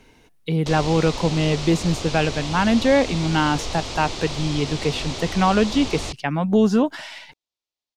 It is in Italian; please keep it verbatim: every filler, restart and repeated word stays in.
e lavoro come Business Development Manager in una startup di Education Technology che si chiama Busuu.